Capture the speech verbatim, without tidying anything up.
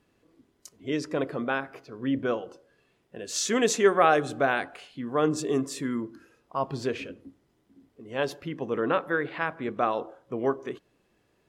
He's going to come back to rebuild. And as soon as he arrives back, he runs into opposition. And he has people that are not very happy about the work that he